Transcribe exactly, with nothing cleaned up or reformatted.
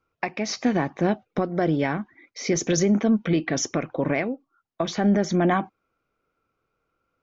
Aquesta data pot variar si es presenten pliques per correu o s'han d'esmenar.